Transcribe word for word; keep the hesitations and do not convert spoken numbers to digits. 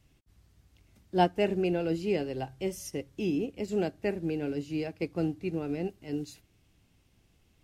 La terminologia de la S I és una terminologia que contínuament ens